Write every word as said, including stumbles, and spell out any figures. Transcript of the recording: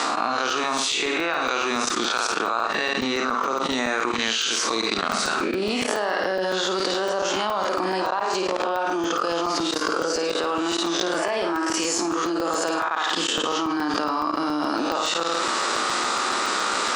angażując siebie, angażując swój czas prywatny, niejednokrotnie również swoje pieniądze. Nie chcę, żeby to źle zabrzmiało, taką najbardziej popularną, że kojarzącą się z tego rodzaju działalnością, że rodzajem akcji są różnego rodzaju paczki przywożone do, do ośrodków